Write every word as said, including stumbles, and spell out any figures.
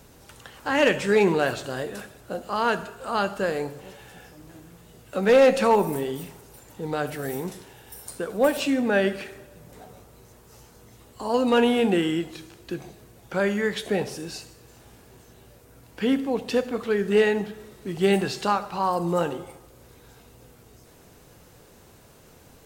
I had a dream last night, an odd, odd thing. A man told me in my dream that once you make all the money you need to pay your expenses, people typically then begin to stockpile money.